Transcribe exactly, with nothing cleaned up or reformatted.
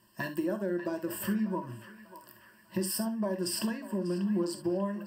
and the other by the free woman. His son by the slave woman was born